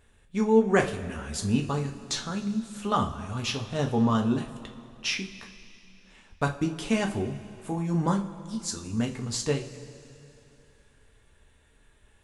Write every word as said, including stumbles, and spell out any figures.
You will recognize me by a tiny fly I shall have on my left cheek. But be careful, for you might easily make a mistake.